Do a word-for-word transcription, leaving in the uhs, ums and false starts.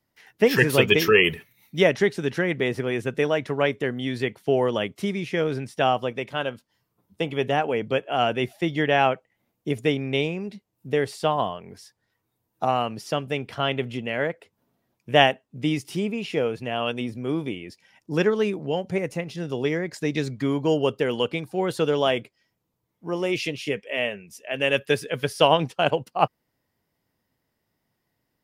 things. Tricks is like of the they, trade. Yeah, tricks of the trade basically is that they like to write their music for like T V shows and stuff. Like they kind of think of it that way. But uh, they figured out if they named their songs um, something kind of generic, that these T V shows now and these movies literally won't pay attention to the lyrics. They just Google what they're looking for. So they're like, relationship ends. And then if this, if a song title pops